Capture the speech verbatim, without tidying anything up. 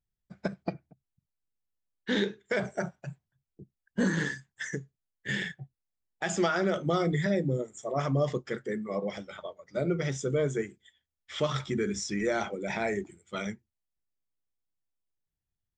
اسمع، انا ما نهاية ما صراحه ما فكرت انه اروح الاهرامات، لانه بحس بها زي فخ كده للسياح ولا حاجه كده، فاهم؟